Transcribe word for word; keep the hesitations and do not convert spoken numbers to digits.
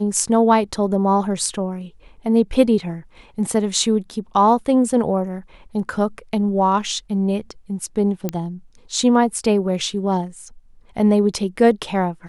Snow White told them all her story, and they pitied her, and said if she would keep all things in order, and cook and wash and knit and spin for them, she might stay where she was, and they would take good care of her.